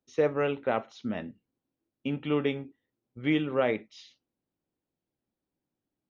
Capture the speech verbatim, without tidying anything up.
several craftsmen, including wheelwrights.